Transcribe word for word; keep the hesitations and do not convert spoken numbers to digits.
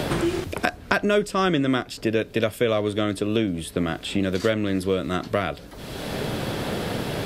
At, at no time in the match did I, did I feel I was going to lose the match. You know, the Gremlins weren't that bad.